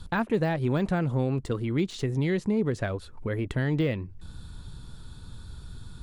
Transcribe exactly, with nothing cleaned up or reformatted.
After that, he went on home till he reached his nearest neighbor's house, where he turned in.